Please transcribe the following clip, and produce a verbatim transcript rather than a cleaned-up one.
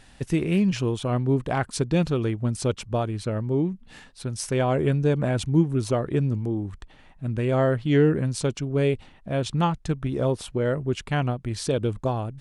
If the angels are moved accidentally when such bodies are moved, since they are in them as movers are in the moved, and they are here in such a way as not to be elsewhere, which cannot be said of God.